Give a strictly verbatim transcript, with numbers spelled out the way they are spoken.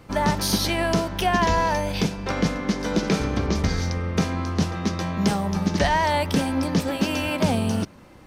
that you got. No more begging and pleading.